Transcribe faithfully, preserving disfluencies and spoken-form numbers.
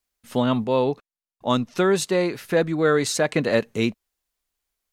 Flambeau on Thursday, February second at eight